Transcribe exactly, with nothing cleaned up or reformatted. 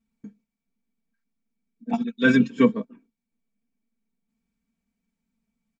يعني لازم تشوفها.